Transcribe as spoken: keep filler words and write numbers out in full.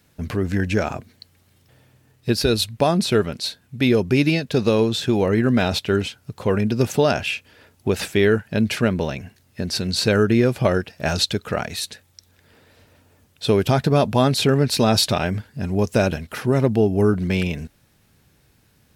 improve your job. It says, Bondservants, be obedient to those who are your masters according to the flesh, with fear and trembling, in sincerity of heart as to Christ. So we talked about bondservants last time and what that incredible word means.